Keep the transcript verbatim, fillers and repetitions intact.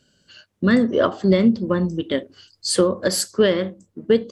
of length one meter. So a square with